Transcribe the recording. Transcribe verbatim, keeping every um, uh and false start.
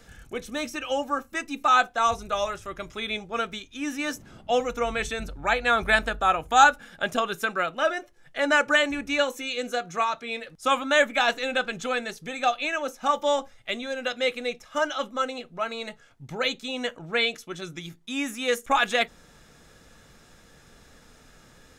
which makes it over fifty-five thousand dollars for completing one of the easiest overthrow missions right now in Grand Theft Auto five until December eleventh. And that brand new D L C ends up dropping. So from there, if you guys ended up enjoying this video and it was helpful and you ended up making a ton of money running Breaking Ranks, which is the easiest project